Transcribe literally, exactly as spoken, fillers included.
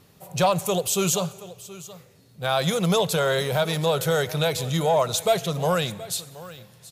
John Philip Sousa. Now, you in the military, have any military connections, you are, and especially the Marines.